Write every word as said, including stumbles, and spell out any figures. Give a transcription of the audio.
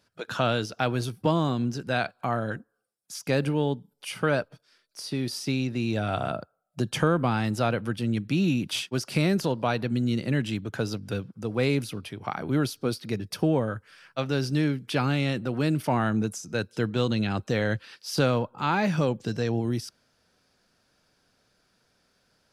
because I was bummed that our scheduled trip to see the uh, the turbines out at Virginia Beach was canceled by Dominion Energy because of the the waves were too high. We were supposed to get a tour of those new giant the wind farm that's that they're building out there. So I hope that they will reschedule